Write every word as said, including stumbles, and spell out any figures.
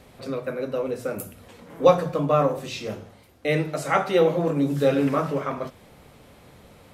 channelka naga daawaneysaan waa Captain Baro official en asxaabtiya wax warni ugu daalin maanta waxa